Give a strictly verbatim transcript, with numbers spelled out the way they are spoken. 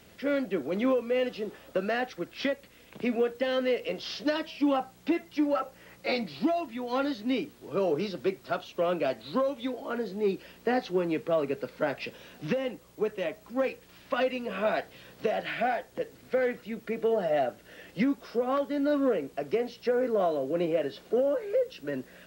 Turned to when you were managing the match with Chick, he went down there and snatched you up, picked you up, and drove you on his knee. Oh, he's a big, tough, strong guy. Drove you on his knee. That's when you probably get the fracture. Then, with that great fighting heart, that heart that very few people have, you crawled in the ring against Jerry Lawler when he had his four henchmen